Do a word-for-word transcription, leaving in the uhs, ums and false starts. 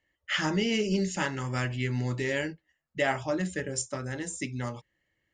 همه این فناوری مدرن در حال فرستادن سیگنال